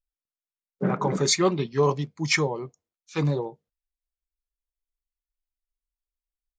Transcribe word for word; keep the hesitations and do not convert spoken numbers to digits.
La confesión de Jordi Pujol generó